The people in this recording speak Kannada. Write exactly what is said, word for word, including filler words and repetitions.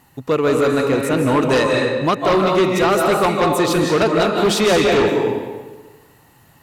ಸೂಪರ್ವೈಸರ್ ನ ಕೆಲಸ ನೋಡ್ದೆ ಮತ್ತು ಅವನಿಗೆ ಜಾಸ್ತಿ ಕಾಂಪನ್ಸೇಷನ್ ಕೊಡಕ್ ನಂಗೆ ಖುಷಿ ಆಯ್ತು.